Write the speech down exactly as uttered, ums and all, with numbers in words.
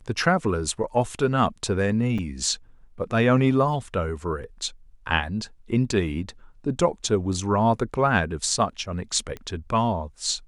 The travellers were often up to their knees, but they only laughed over it, and, indeed, the doctor was rather glad of such unexpected baths.